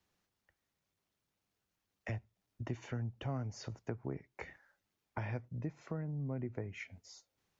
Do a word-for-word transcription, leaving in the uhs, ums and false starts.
At different times of the week, I have different motivations.